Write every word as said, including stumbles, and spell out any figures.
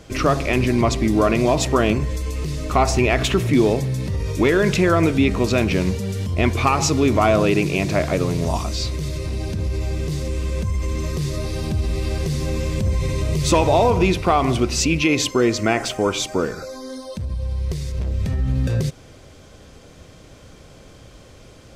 Truck engine must be running while spraying, costing extra fuel, wear and tear on the vehicle's engine, and possibly violating anti-idling laws. Solve all of these problems with C J Spray's MaxForce sprayer.